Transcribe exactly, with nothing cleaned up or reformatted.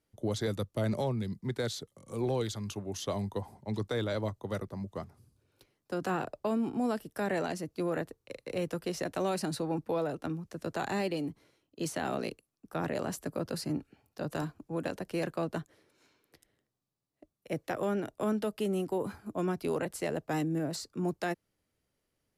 kuva sieltä päin on, niin mites Loisan suvussa, onko, onko teillä evakkoverta mukana? Tota, on mullakin karjalaiset juuret, ei toki sieltä Loisan suvun puolelta, mutta tota, äidin isä oli Karjalasta kotoisin tota, Uudelta kirkolta. Että on, on toki niin kuin omat juuret siellä päin myös, mutta